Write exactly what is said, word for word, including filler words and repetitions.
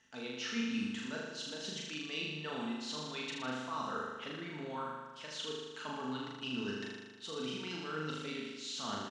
I entreat you to let this message be made known in some way to my father, Henry Moore, Keswick, Cumberland, England, so that he may learn the fate of his son,